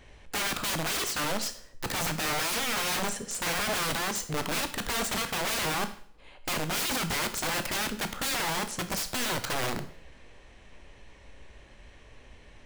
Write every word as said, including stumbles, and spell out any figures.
They are called racers because of their long arms, slender bodies, and great capacity for running, and razorbacks on account of the prominence of the spinal column.